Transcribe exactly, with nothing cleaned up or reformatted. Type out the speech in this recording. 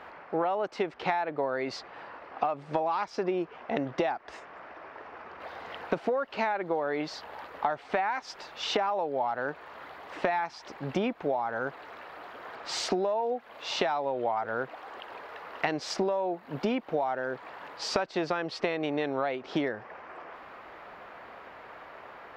relative categories of velocity and depth. The four categories are fast, shallow water, fast, deep water, slow, shallow water, and slow, deep water, such as I'm standing in right here.